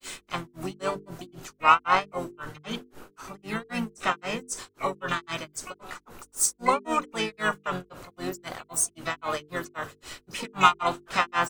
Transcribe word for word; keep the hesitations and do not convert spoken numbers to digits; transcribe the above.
and will be dry overnight, clearing skies overnight. It's going to slow clear from the Palooza L C Valley. Here's our model forecast.